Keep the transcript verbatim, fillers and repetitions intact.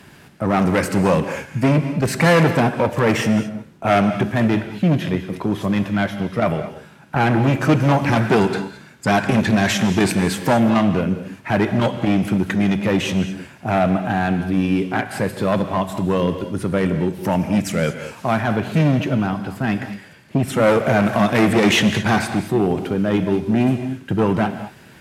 around the rest of the world. The, the scale of that operation um, depended hugely, of course, on international travel. And we could not have built that international business from London had it not been for the communication um, and the access to other parts of the world that was available from Heathrow. I have a huge amount to thank Heathrow and our aviation capacity for to enable me to build that